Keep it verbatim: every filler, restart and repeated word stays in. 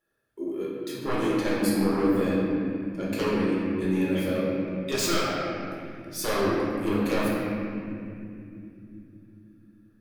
Uh, two point eight times more than uh, Kelly in the N F L. Yes, sir. So, you know, Cal